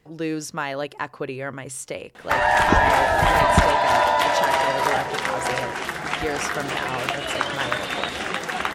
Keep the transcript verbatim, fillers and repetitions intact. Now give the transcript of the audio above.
lose my like equity or my stake. Like I might stake a, a check or a direct deposit years from now. That's like my